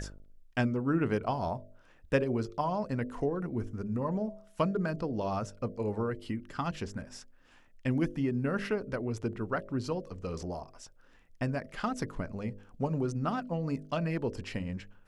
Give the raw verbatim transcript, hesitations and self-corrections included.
fact, and the root of it all, that it was all in accord with the normal, fundamental laws of overacute consciousness, and with the inertia that was the direct result of those laws, and that consequently one was not only unable to change,